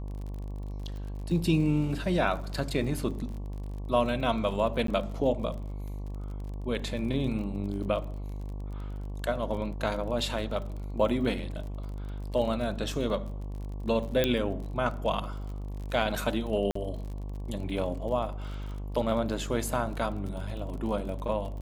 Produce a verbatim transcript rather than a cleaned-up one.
จริงๆถ้าอยากชัดเจนที่สุดเราแนะนำแบบว่าเป็นแบบพวกแบบเวทเทรนนิ่งหรือแบบการออกกำลังกายแบบว่าใช้แบบบอดี้เวทอะตรงนั้นน่ะจะช่วยแบบลดได้เร็วมากกว่าการคาร์ดิโออย่างเดียวเพราะว่าตรงนั้นมันจะช่วยสร้างกล้ามเนื้อให้เราด้วยแล้วก็